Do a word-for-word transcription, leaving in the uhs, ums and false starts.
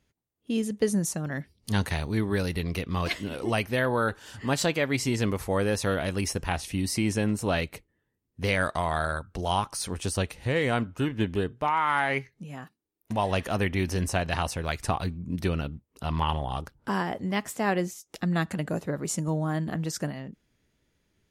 He's a business owner. Okay, we really didn't get mo- like there were much like every season before this, or at least the past few seasons. Like there are blocks where it's just like, "Hey, I'm blah, blah, blah, bye." Yeah. While like other dudes inside the house are like ta- doing a, a monologue. Uh, next out is I'm not going to go through every single one. I'm just going to